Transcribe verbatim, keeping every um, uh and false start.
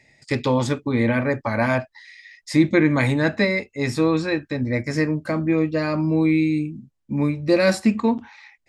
que todo se pudiera reparar. Sí, pero imagínate, eso se- tendría que ser un cambio ya muy, muy drástico